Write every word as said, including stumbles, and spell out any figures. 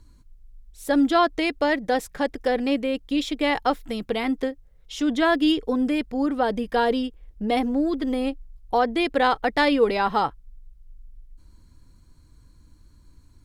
समझौते पर दसखत करने दे किश गै हफ्तें परैंत्त, शुजा गी उं'दे पूर्वाधिकारी महमूद ने औह्‌दे परा हटाई ओड़ेआ हा।